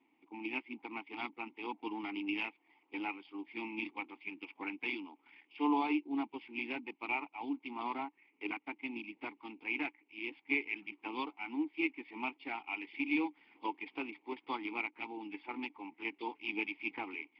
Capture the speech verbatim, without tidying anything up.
La comunidad internacional planteó por unanimidad en la resolución mil cuatrocientos cuarenta y uno. Solo hay una posibilidad de parar a última hora el ataque militar contra Irak, y es que el dictador anuncie que se marcha al exilio o que está dispuesto a llevar a cabo un desarme completo y verificable.